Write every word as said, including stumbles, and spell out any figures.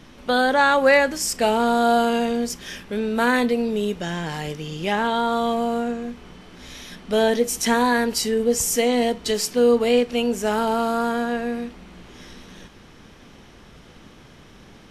but I wear the scars, reminding me by the hour. But it's time to accept just the way things are.